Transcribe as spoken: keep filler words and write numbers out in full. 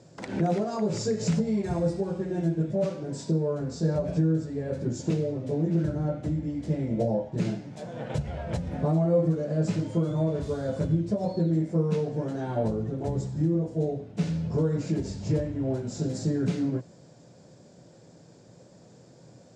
Now, when I was sixteen, I was working in a department store in South Jersey after school, and believe it or not, B B King walked in. I went over to ask him for an autograph, and he talked to me for over an hour. The most beautiful, gracious, genuine, sincere human.